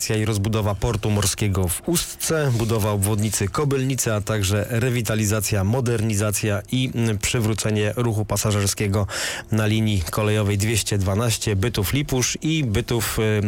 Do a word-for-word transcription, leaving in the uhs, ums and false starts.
i rozbudowa portu morskiego w Ustce, budowa obwodnicy Kobylnicy, a także rewitalizacja, modernizacja i przywrócenie ruchu pasażerskiego na linii kolejowej dwieście dwanaście Bytów-Lipusz i Bytów